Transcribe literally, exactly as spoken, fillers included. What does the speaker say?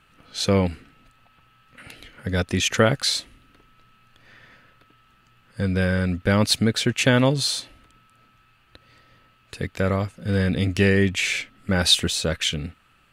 So I got these tracks, and then bounce mixer channels, take that off, and then engage master section.